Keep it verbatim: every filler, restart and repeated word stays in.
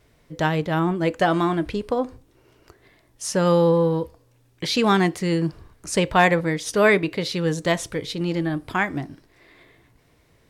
die down, like the amount of people. So she wanted to say part of her story because she was desperate. She needed an apartment.